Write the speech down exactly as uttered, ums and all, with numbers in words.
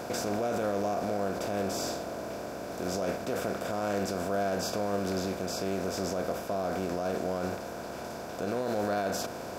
makes the weather a lot more intense. There's like different kinds of rad storms, as you can see. This is like a foggy light one. The normal rad